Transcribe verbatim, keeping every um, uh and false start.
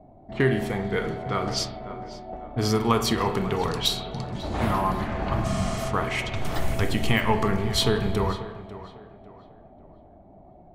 security thing that does is it lets you open doors. You know, I'm, I'm refreshed. Like, you can't open certain doors.